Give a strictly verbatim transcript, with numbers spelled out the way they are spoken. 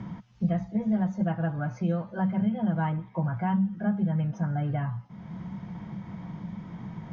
Després de la seva graduació, la carrera de ball, com a cant, ràpidament s'enlairà.